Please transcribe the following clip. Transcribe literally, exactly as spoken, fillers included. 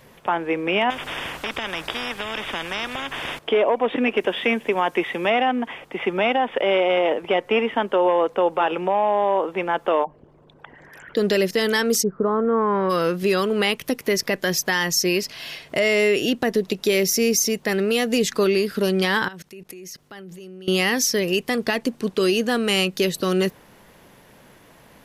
πανδημίας. Ήταν εκεί, δόρισαν αίμα και όπως είναι και το σύνθημα της, ημέρα, της ημέρας, ε, διατήρησαν το, το παλμό δυνατό. Τον τελευταίο ενάμιση χρόνο βιώνουμε έκτακτες καταστάσεις. Ε, είπατε ότι και εσείς ήταν μια δύσκολη χρονιά αυτή της πανδημίας. Ήταν κάτι που το είδαμε και στον